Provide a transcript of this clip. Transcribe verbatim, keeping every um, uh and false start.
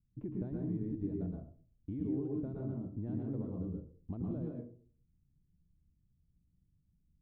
കിട്ടാൻ വേസ്റ്റ് ചെയ്യണ്ട. ഈ റോൾ കിട്ടാനാണ് ഞാൻ ഇവിടെ വന്നത്. മനസ്സിലായോ?